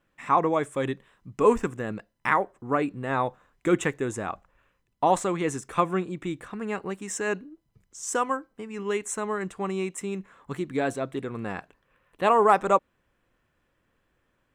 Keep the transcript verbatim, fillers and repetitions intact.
How Do I Fight It? Both of them out right now. Go check those out. Also, he has his covering E P coming out, like he said, summer, maybe late summer in twenty eighteen. We'll keep you guys updated on that. That'll wrap it up.